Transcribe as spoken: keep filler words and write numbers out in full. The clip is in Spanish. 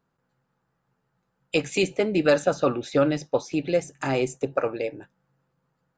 Existen diversas soluciones posibles a este problema.